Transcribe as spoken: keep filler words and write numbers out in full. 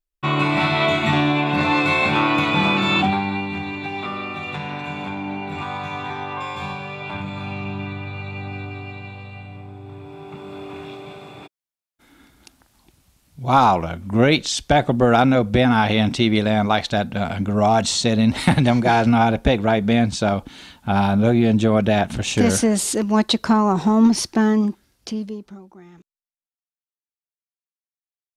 Wow, a great speckled bird. I know Ben out here in T V land likes that uh, garage setting. Them guys know how to pick, right, Ben? So uh, I know you enjoyed that for sure. This is what you call a homespun T V program.